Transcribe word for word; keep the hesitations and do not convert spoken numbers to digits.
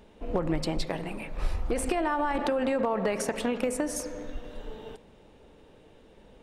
Would में change कर देंगे। इसके अलावा I told you about the exceptional cases.